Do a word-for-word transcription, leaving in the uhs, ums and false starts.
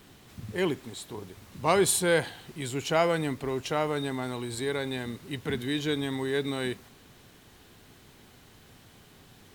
elitni studij. Bavi se izučavanjem, proučavanjem, analiziranjem i predviđanjem u jednoj